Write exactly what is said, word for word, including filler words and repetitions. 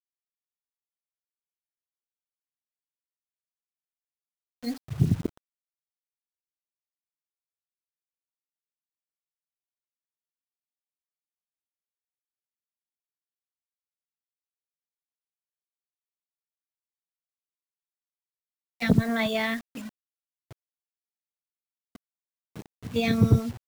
Nyaman lah ya, yang